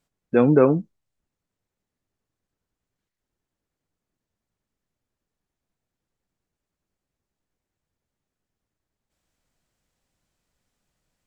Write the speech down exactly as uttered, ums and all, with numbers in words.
Đúng đúng.